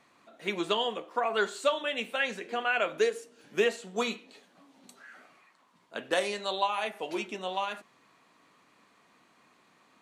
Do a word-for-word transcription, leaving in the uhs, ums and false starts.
He was on the cross. There's so many things that come out of this, this week. A day in the life, a week in the life.